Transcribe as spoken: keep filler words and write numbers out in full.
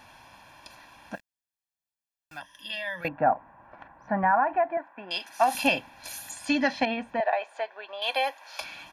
Here we go. So now I got this bead. Okay, see the phase that I said we needed?